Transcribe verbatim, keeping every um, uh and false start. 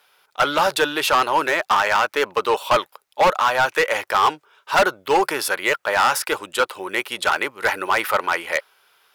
اللہ جل شانہ نے آیات بدء و خلق اور آیات احکام ہر دو کے ذریعے قیاس کے حجت ہونے کی جانب رہنمائی فرمائی ہے۔